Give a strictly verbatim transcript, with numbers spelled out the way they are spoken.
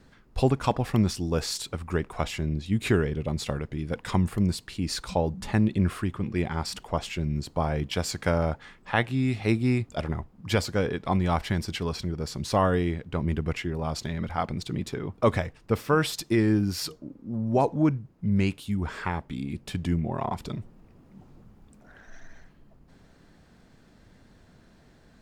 pulled a couple from this list of great questions you curated on Startupy that come from this piece called ten Infrequently Asked Questions by Jessica Hagee, Hagee? I don't know. Jessica, it, on the off chance that you're listening to this, I'm sorry. Don't mean to butcher your last name. It happens to me too. Okay. The first is, what would make you happy to do more often?